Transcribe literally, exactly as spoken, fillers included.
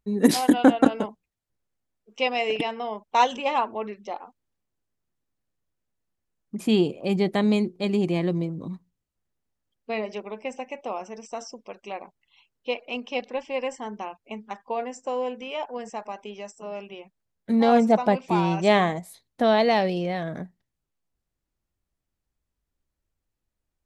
No, no, no, no, no. Que me digan, no, tal día va a morir ya. Sí, eh, yo también elegiría lo mismo. Bueno, yo creo que esta que te voy a hacer está súper clara. ¿Qué, en qué prefieres andar? ¿En tacones todo el día o en zapatillas todo el día? No, No, en eso está muy fácil. zapatillas, toda la vida.